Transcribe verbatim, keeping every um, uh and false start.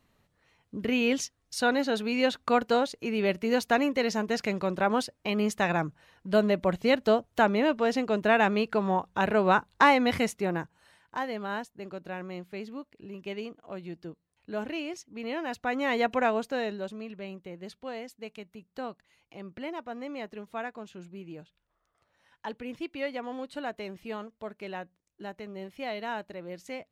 Reels son esos vídeos cortos y divertidos tan interesantes que encontramos en Instagram, donde, por cierto, también me puedes encontrar a mí como arroba amgestiona, además de encontrarme en Facebook, LinkedIn o YouTube. Los Reels vinieron a España allá por agosto del dos mil veinte, después de que TikTok en plena pandemia triunfara con sus vídeos. Al principio llamó mucho la atención porque la, la tendencia era atreverse